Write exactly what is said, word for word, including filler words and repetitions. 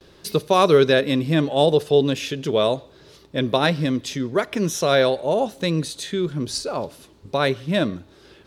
the Father, that in him all the fullness should dwell, and by him to reconcile all things to himself, by him